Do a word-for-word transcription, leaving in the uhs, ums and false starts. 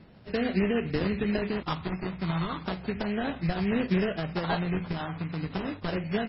మీరు దేవుని పిల్లలకి అప్లై చేస్తున్నారో ఖచ్చితంగా దాన్ని మీరు అప్లై అనేది చేయాల్సి ఉంటుంది. For example